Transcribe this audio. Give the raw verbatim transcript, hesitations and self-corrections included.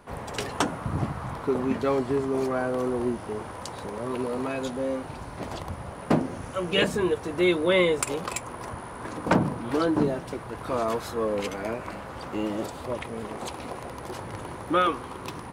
Because we don't just go ride on the weekend. So I don't know, it might have been. I'm guessing if today Wednesday, Monday I took the car out for a ride. Yeah, fucking. Mom.